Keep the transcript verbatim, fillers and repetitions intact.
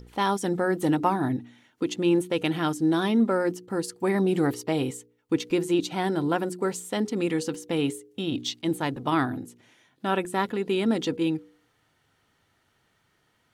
thousand birds in a barn, which means they can house nine birds per square meter of space, which gives each hen eleven square centimeters of space each inside the barns. Not exactly the image of being